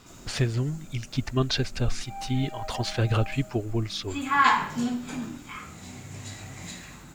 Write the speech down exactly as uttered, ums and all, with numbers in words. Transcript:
Saison, il quitte Manchester City en transfert gratuit pour Walsall.